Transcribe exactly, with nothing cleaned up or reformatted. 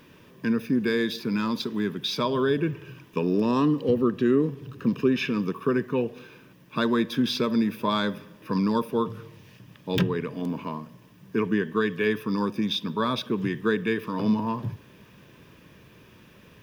in a few days to announce that we have accelerated the long overdue completion of the critical Highway two seventy-five from Norfolk all the way to Omaha. It'll be a great day for Northeast Nebraska. It'll be a great day for Omaha.